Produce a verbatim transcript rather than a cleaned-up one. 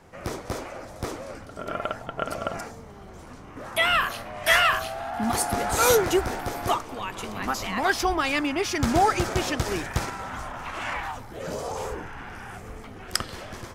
Uh, Must have been stupid fuck watching my Must back. marshal my ammunition more efficiently.